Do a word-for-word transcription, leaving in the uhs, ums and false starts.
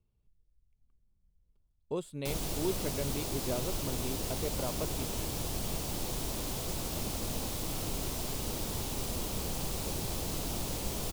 ਉਸ ਨੇ ਸਕੂਲ ਛੱਡਣ ਦੀ ਇਜਾਜ਼ਤ ਮੰਗੀ ਅਤੇ ਪ੍ਰਾਪਤ ਕੀਤੀ।